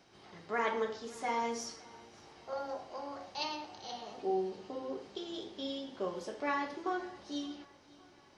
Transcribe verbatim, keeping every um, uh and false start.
And Brad Monkey says, ooh, ooh, eh, eh. Ooh, ooh, ee, ee, goes a Brad Monkey.